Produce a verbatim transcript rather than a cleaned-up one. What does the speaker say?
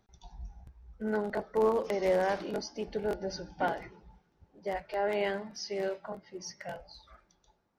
Nunca pudo heredar los títulos de su padre, ya que habían sido confiscados.